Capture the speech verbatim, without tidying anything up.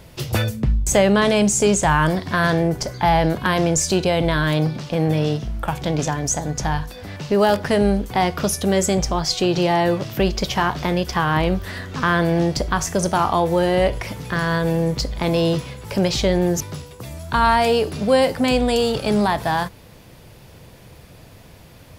So my name's Suzanne and um, I'm in Studio nine in the Craft and Design Centre. We welcome uh, customers into our studio, free to chat anytime and ask us about our work and any commissions. I work mainly in leather.